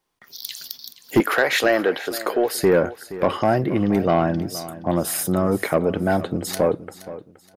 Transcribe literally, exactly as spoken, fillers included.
He crash-landed his Corsair behind enemy lines on a snow-covered mountain slope.